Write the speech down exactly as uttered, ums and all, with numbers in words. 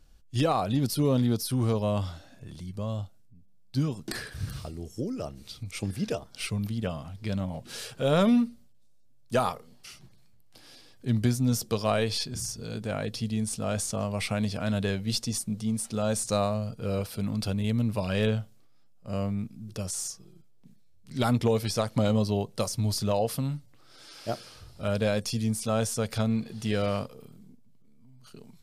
Ja, liebe Zuhörer, liebe Zuhörer, lieber Dirk. Hallo Roland, schon wieder. Schon wieder, genau. Ähm, ja, im Business-Bereich ist äh, der I T-Dienstleister wahrscheinlich einer der wichtigsten Dienstleister äh, für ein Unternehmen, weil ähm, das landläufig sagt man immer so, das muss laufen. Ja. Äh, der I T-Dienstleister kann dir